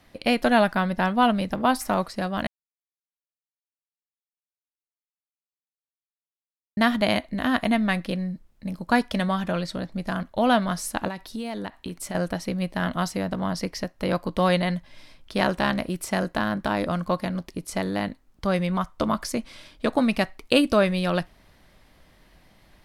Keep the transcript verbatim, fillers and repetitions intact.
Ei todellakaan mitään valmiita vastauksia, vaan nähdä, nähdä enemmänkin niin kuin kaikki ne mahdollisuudet, mitä on olemassa. Älä kiellä itseltäsi mitään asioita, vaan siksi, että joku toinen kieltää ne itseltään tai on kokenut itselleen toimimattomaksi. Joku, mikä ei toimi jolle